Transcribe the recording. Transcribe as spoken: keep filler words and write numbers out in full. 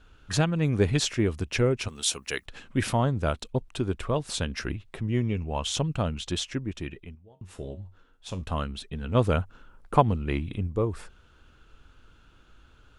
Examining the history of the Church on the subject, we find that up to the twelfth century, communion was sometimes distributed in one form, sometimes in another, commonly in both.